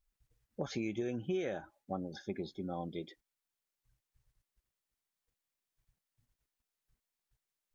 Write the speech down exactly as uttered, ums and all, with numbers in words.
"What are you doing here?" one of the figures demanded.